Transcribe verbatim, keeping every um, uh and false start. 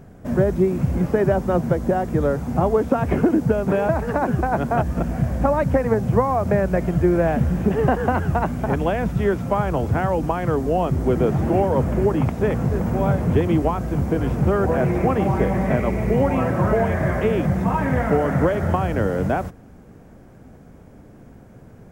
Reggie, you say that's not spectacular. I wish I could have done that. Hell, I can't even draw a man that can do that. In last year's finals, Harold Miner won with a score of forty-six. Jamie Watson finished third at twenty-six, and a forty point eight for Greg Miner. And that's